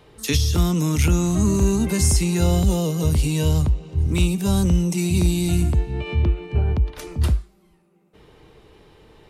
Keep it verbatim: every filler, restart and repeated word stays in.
چشام رو به سیاهیا میبندی،